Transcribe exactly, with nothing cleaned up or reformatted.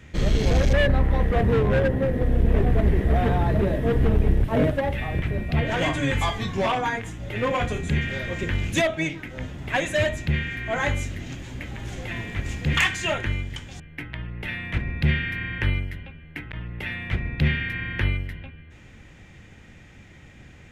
Saya nampak Prabu. Ah, yeah. Are you there? Can you do it? All right. You know what to do. Okay. D O P, are you set? All right. Action.